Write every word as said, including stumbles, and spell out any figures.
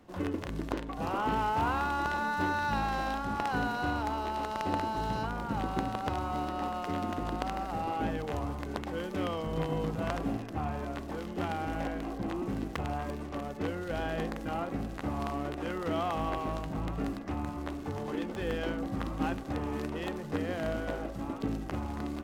I want you to know that I am the man who fights for the right, not for the wrong. Going there and staying here.